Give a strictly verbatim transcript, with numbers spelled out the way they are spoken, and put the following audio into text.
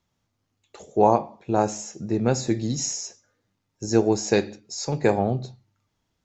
trois place des Masseguisses, zéro sept, cent quarante